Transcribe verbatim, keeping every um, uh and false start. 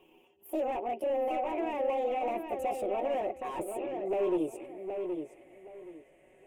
See what we're doing there. What are our ladies? Petition. What are our ladies? Ladies.